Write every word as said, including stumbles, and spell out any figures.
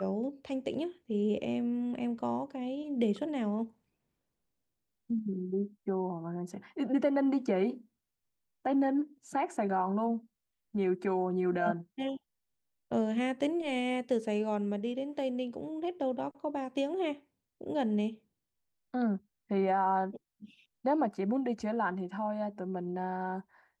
kiểu thanh tĩnh á, thì em em có cái đề xuất nào không? Ừ, đi chùa mà lên sẽ đi, đi Tây Ninh đi chị. Tây Ninh sát Sài Gòn luôn, nhiều chùa nhiều Ờ đền. ha, ờ ha, tính nha, từ Sài Gòn mà đi đến Tây Ninh cũng hết đâu đó có ba tiếng ha, cũng gần nè. Ừ. Thì à, nếu mà chị muốn đi chữa lành thì thôi à, tụi mình à,